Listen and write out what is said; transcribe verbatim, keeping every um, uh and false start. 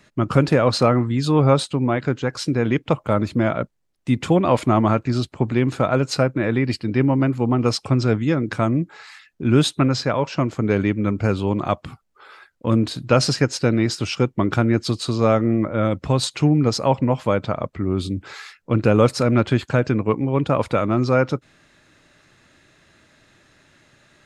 Man könnte ja auch sagen, wieso hörst du Michael Jackson, der lebt doch gar nicht mehr. Die Tonaufnahme hat dieses Problem für alle Zeiten erledigt. In dem Moment, wo man das konservieren kann, löst man es ja auch schon von der lebenden Person ab. Und das ist jetzt der nächste Schritt. Man kann jetzt sozusagen äh, posthum das auch noch weiter ablösen. Und da läuft es einem natürlich kalt den Rücken runter. Auf der anderen Seite